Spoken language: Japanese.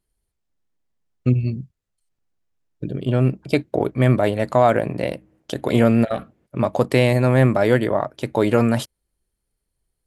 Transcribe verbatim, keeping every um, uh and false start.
うん。でもいろん、結構メンバー入れ替わるんで、結構いろんな、まあ固定のメンバーよりは結構いろんな人